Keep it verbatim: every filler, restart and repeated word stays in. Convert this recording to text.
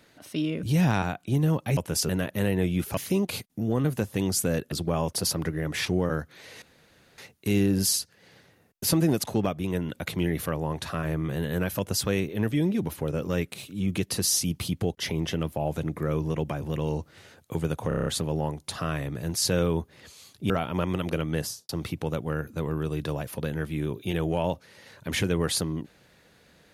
for you? Yeah, you know, I felt this, and I, and I know you felt, I think one of the things that as well, to some degree, I'm sure, is something that's cool about being in a community for a long time. And, and I felt this way interviewing you before, that like you get to see people change and evolve and grow little by little over the course of a long time. And so, you know, I'm, I'm, I'm going to miss some people that were, that were really delightful to interview. You know, while I'm sure there were some